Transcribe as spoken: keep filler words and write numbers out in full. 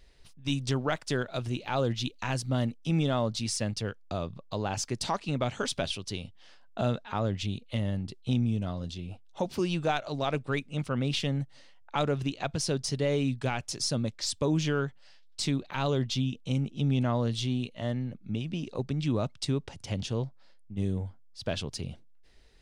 the director of the Allergy, Asthma, and Immunology Center of Alaska, talking about her specialty of allergy and immunology. Hopefully you got a lot of great information out of the episode today. You got some exposure to allergy and immunology and maybe opened you up to a potential new specialty.